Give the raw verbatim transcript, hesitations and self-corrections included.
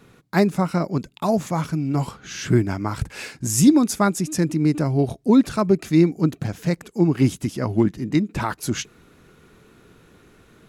einfacher und Aufwachen noch schöner macht. siebenundzwanzig Zentimeter hoch, ultra bequem und perfekt, um richtig erholt in den Tag zu starten.